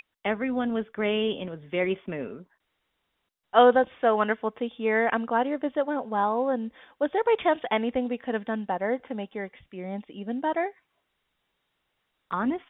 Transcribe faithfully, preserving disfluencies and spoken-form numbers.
everyone was great and it was very smooth. Oh, that's so wonderful to hear. I'm glad your visit went well. And was there by chance anything we could have done better to make your experience even better? Honestly,